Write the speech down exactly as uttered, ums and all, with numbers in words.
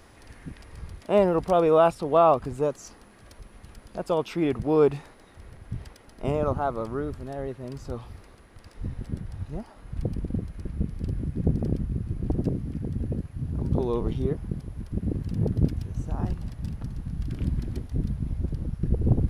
And it'll probably last a while because that's that's all treated wood, and it'll have a roof and everything. So yeah, I'll pull over here to the side.